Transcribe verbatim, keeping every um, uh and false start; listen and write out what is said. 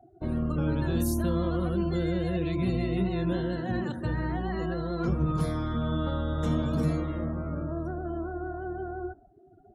Kurdistan mergime